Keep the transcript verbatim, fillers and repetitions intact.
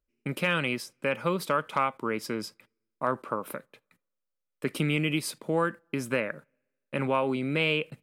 and counties that host our top races are perfect. The community support is there, and while we may